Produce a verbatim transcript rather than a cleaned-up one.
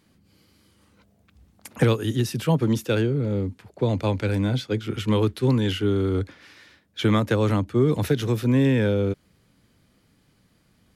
Alors, c'est toujours un peu mystérieux euh, pourquoi on part en pèlerinage. C'est vrai que je, je me retourne et je, je m'interroge un peu. En fait, je revenais... Euh,